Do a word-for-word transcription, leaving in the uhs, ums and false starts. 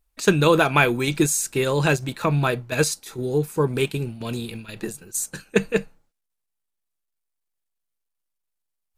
to know that my weakest skill has become my best tool for making money in my business.